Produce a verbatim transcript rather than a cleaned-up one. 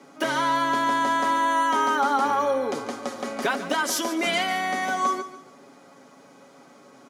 Когда шумел